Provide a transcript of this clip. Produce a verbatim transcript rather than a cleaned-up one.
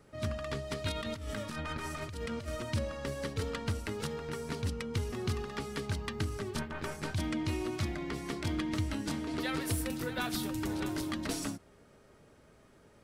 Jerry's introduction.